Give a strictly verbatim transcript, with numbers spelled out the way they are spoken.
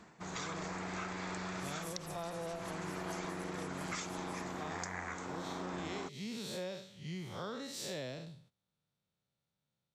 You heard it said.